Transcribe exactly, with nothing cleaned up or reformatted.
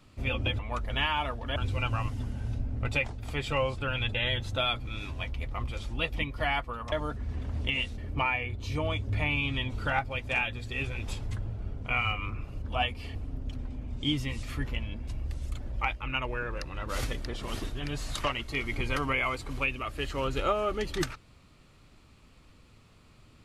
feel like I'm working out or whatever. Whenever I'm, I take fish oils during the day and stuff, and like if I'm just lifting crap or whatever, it my joint pain and crap like that just isn't um, like isn't freaking. I, I'm not aware of it whenever I take fish oils. And this is funny too, because everybody always complains about fish oils. Oh, it makes me